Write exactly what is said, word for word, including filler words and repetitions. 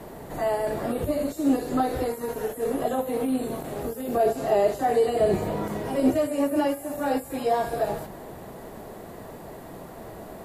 Um, and we played the tune that Mike plays with it. It's a lovely reel. It was written by uh, Charlie Lennon. I think Desi has a nice surprise for you after that.